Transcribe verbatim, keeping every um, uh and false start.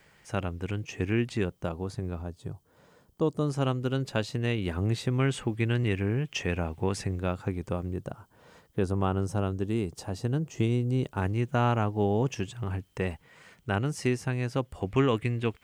사람들은 죄를 지었다고 생각하죠. 또 어떤 사람들은 자신의 양심을 속이는 일을 죄라고 생각하기도 합니다. 그래서 많은 사람들이 자신은 죄인이 아니다라고 주장할 때 나는 세상에서 법을 어긴 적도